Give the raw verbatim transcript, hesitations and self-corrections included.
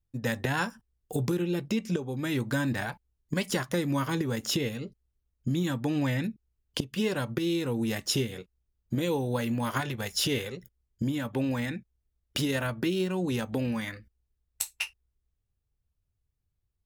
Dada obedo ladit lobo me Uganda me cakke i mwaka alip acel mia abongwen ki pyera abiro wiye acel me o wa i mwaka alip acel mia abongwen pyera abiro wiye abongwen.